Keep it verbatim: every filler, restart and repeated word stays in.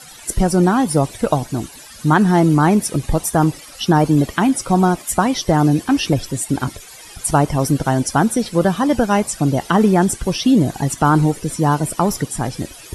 Das Personal sorgt für Ordnung. Mannheim, Mainz und Potsdam schneiden mit eins Komma zwei Sternen am schlechtesten ab. zweitausenddreiundzwanzig wurde Halle bereits von der Allianz pro Schiene als Bahnhof des Jahres ausgezeichnet.